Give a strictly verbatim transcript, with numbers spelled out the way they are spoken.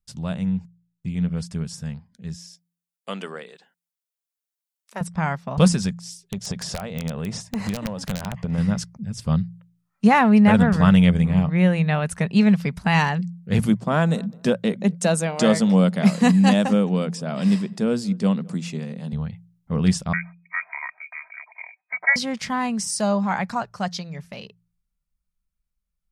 Just letting the universe do its thing is underrated. That's powerful. Plus, it's ex- it's exciting. At least if you don't know what's going to happen, then that's that's fun. Yeah, we never Better than planning everything out. Really know what's going. Even if we plan, if we plan, it do, it, it doesn't work. doesn't work out. It never works out, and if it does, you don't appreciate it anyway, or at least I'll. Because you're trying so hard. I call it clutching your fate.